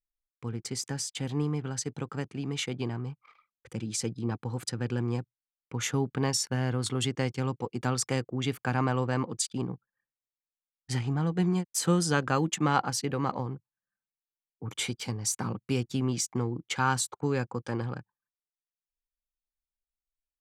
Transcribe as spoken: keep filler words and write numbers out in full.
Policista s černými vlasy prokvetlými šedinami, který sedí na pohovce vedle mě, pošoupne své rozložité tělo po italské kůži v karamelovém odstínu. Zajímalo by mě, co za gauč má asi doma on. Určitě nestál pětimístnou částku jako tenhle.